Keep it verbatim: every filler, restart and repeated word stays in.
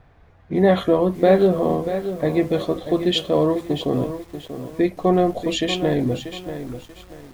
این اخلاقات بده ها، اگه بخواد خودش تعارف بکنه. فکر کنم خوشش نیومد.